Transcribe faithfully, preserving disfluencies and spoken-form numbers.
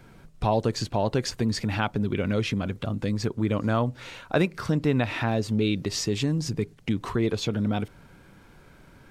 Politics is politics. Things can happen that we don't know. She might have done things that we don't know. I think Clinton has made decisions that do create a certain amount of